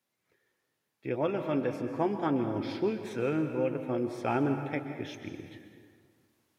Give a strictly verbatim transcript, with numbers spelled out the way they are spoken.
Die Rolle von dessen Kompagnon Schulze wurde von Simon Pegg gespielt.